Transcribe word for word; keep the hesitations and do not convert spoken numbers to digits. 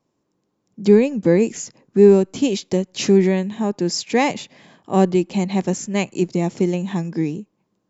during breaks we will teach the children how to stretch or they can have a snack if they are feeling hungry